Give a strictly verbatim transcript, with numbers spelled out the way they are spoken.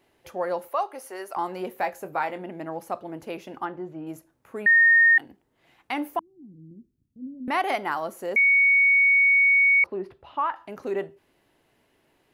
tutorial focuses on the effects of vitamin and mineral supplementation on disease prevention. And finally, meta-analysis included pot included